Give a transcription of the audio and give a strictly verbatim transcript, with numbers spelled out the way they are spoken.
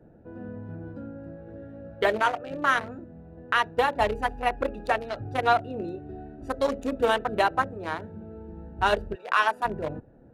Dan kalau memang ada dari subscriber di channel, channel ini setuju dengan pendapatnya, harus beri alasan dong.